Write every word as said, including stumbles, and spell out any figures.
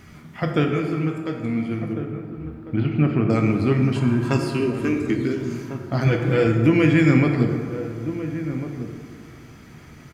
حتى نزل متقدم نجبدو نجبت نفرض على النزول مش اللي خاص فهمت كيف احنا دوما جينا مطلب